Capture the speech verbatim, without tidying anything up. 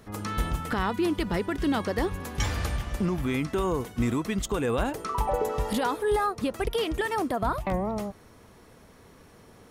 కావ్య అంటే భయపడుతున్నావు కదా? నువ్వేంటో నిరూపించుకోలేవా? రాహుల్లా ఎప్పటికీ ఇంట్లోనే ఉంటావా?